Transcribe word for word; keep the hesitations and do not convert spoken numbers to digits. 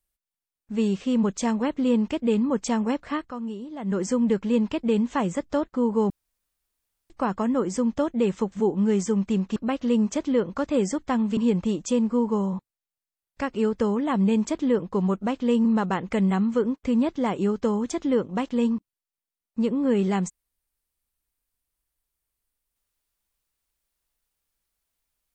Vì khi một trang web liên kết đến một trang web khác có nghĩa là nội dung được liên kết đến phải rất tốt. Google kết quả có nội dung tốt để phục vụ người dùng tìm kiếm. Backlink chất lượng có thể giúp tăng vị hiển thị trên Google. Các yếu tố làm nên chất lượng của một backlink mà bạn cần nắm vững. Thứ nhất là yếu tố chất lượng backlink. Những người làm